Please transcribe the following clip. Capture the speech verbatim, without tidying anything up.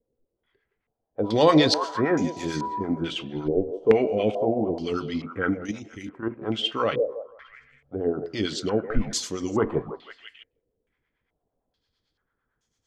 As long as sin is in this world, so also will there be envy, hatred, and strife. There is no peace for the wicked.